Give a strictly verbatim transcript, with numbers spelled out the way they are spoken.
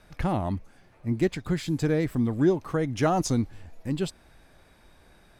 com and get your cushion today from the real Craig Johnson and just